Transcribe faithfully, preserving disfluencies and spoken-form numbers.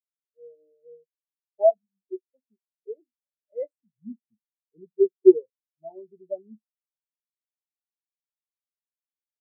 é, pode ser que esse disco, ele postou na onde ele vai mentir.